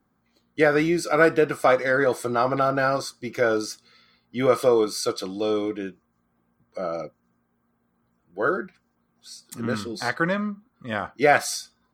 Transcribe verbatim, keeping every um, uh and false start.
Yeah, they use unidentified aerial phenomena now because U F O is such a loaded uh, word, initials, mm, acronym. Yeah. Yes.